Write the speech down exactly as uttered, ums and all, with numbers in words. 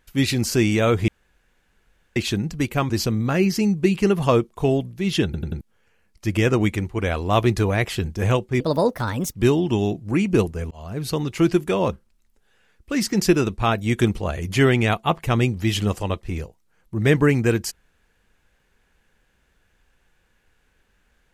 Vision C E O here to become this amazing beacon of hope called Vision. Together we can put our love into action to help people of all kinds build or rebuild their lives on the truth of God. Please consider the part you can play during our upcoming Vision-a-thon appeal, remembering that it's